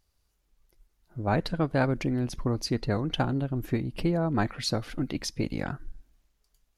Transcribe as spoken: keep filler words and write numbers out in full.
Weitere Werbejingles produzierte er unter anderem für Ikea, Microsoft und Expedia.